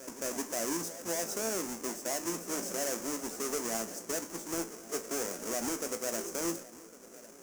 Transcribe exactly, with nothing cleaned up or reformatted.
do país possa, quem sabe, influenciar a vida dos seus aliados. Espero que isso não ocorra. Eu lamento a declaração